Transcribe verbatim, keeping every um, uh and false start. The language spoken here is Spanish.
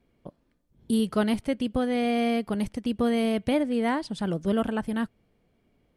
Y con este tipo de, con este tipo de pérdidas, o sea, los duelos relacionados